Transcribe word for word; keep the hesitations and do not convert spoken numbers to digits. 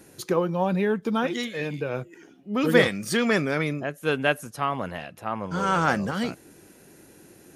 going on here tonight. And uh, move in, zoom in. I mean, that's the that's the Tomlin hat. Tomlin. Ah, nice.